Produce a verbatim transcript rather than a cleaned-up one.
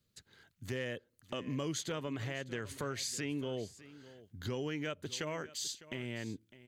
that uh, most of them had their first single going up the charts, and